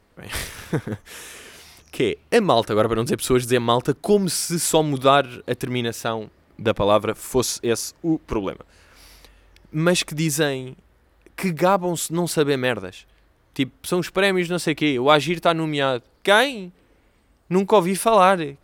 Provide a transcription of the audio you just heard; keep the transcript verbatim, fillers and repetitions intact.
Bem, que é a malta, agora para não dizer pessoas, dizer malta como se só mudar a terminação da palavra fosse esse o problema. Mas que dizem que gabam-se não saber merdas. Tipo, são os prémios não sei o quê, o Agir está nomeado. Quem? Nunca ouvi falar.